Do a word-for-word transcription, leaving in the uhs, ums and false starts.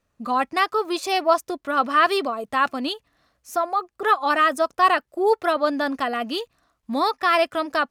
घटनाको विषयवस्तु प्रभावी भए तापनि समग्र अराजकता र कुप्रबन्धनका लागि म कार्यक्रमका